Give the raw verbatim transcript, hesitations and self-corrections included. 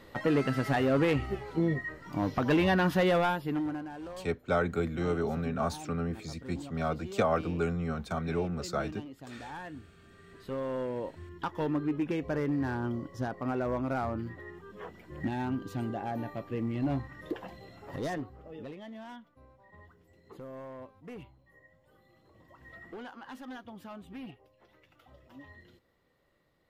Apili ka sa sayaw, be. Mm. Oh, pagalingan ng sayaw ha. Sinong mananalo? Kepler, Galileo ve onların astronomi, fizik ve kimyadaki ardıllarının yöntemleri olmasaydı. So, ako magbibigay pa rin ng sa pangalawang round ng isang daan na pa-premyo, no? Ayan, galingan nyo ha. So, be. Wala, asa man na itong sounds, be?